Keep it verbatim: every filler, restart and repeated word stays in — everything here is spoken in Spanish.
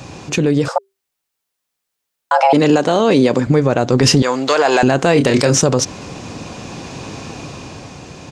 Yo lo viejo viene enlatado y ya pues muy barato, qué sé yo, un dólar la lata y te alcanza a pasar.